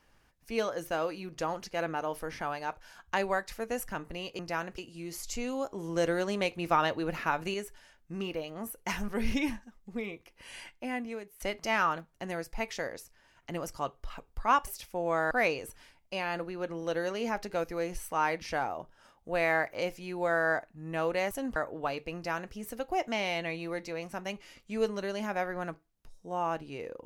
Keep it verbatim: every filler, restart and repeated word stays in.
feel as though you don't get a medal for showing up. I worked for this company in down. It used to literally make me vomit. We would have these meetings every week and you would sit down and there was pictures and it was called p- props for praise. And we would literally have to go through a slideshow where if you were noticed and wiping down a piece of equipment or you were doing something, you would literally have everyone applaud you.